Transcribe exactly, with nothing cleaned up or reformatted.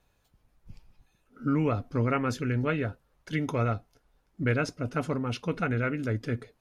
Lua programazio lengoaia trinkoa da, beraz plataforma askotan erabil daiteke.